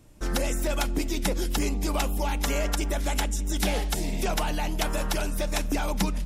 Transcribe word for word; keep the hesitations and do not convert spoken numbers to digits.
Laissez ma piquer, fin de ma voix, qui est de la gatitike. Yabalanda, the guns, the good.